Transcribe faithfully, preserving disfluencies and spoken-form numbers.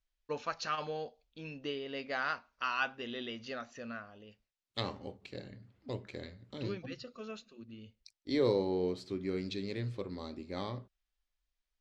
lo facciamo in delega a delle leggi nazionali. Ah, ok, ok. Ah, Tu in- invece cosa studi? Io studio ingegneria informatica